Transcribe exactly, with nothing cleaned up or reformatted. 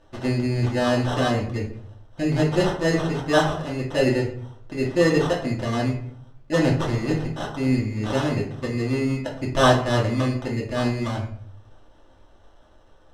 the guy side. And had just placed his glass and he said it. It is very second time. Then it is the giant, and the tapitata, and the gun.